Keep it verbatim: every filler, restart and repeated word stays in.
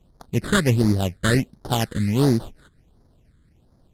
The trigger here you have bait, tap, and release.